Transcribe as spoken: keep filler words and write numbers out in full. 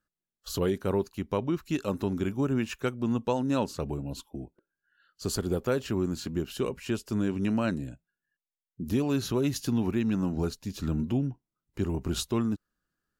В свои короткие побывки Антон Григорьевич как бы наполнял собой Москву, сосредотачивая на себе все общественное внимание, делаясь воистину временным властителем дум первопрестольной